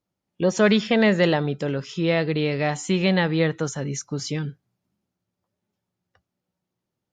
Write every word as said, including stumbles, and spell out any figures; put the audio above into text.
Los orígenes de la mitología griega siguen abiertos a discusión.